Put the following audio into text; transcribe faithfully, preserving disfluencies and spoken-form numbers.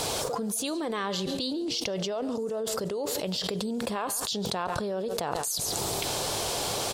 Cun siu menaschi pign sto Gion Rudolf Caduff en scadin cass tschentar prioritats.